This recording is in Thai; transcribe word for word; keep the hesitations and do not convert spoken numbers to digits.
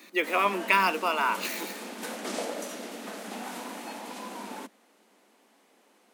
อยู่แค่ว่ามึงกล้าหรือเปล่าล่ะ